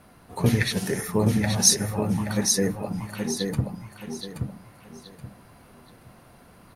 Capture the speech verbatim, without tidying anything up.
gukoresha telefoni n'amakarita yo mu makarita